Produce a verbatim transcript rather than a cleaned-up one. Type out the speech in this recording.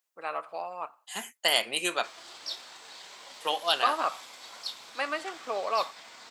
เวลาเราทอดฮะแตกนี่คือแบบโพะอะนะก็แบบไม่ไม่ใช่โพะหรอก